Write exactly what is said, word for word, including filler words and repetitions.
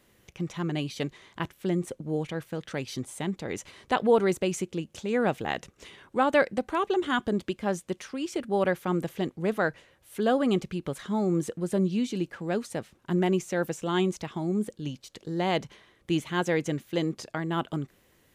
contamination at Flint's water filtration centres. That water is basically clear of lead. Rather, the problem happened because the treated water from the Flint River flowing into people's homes was unusually corrosive, and many service lines to homes leached lead. These hazards in Flint are not uncommon.